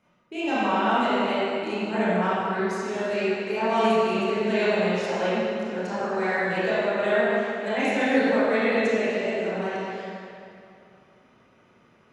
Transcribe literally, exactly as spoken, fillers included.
Being a mom and and being part of mom groups, you know, they they have all these games they play when they're selling, you know, Tupperware, makeup, or whatever, and then I started to incorporate it into the kids, I'm like